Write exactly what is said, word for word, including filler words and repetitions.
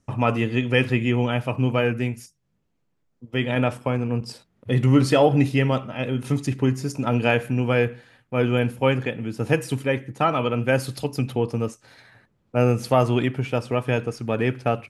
Mach mal die Re Weltregierung einfach nur, weil Dings, wegen einer Freundin und ey, du würdest ja auch nicht jemanden, äh, fünfzig Polizisten angreifen, nur weil, weil du einen Freund retten willst. Das hättest du vielleicht getan, aber dann wärst du trotzdem tot und das, also es war so episch, dass Ruffy halt das überlebt hat